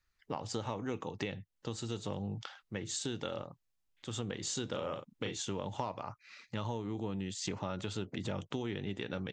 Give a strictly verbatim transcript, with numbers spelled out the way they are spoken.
老字号热狗店，都是这种美式的，就是美式的美食文化吧。然后如果你喜欢就是比较多元一点的美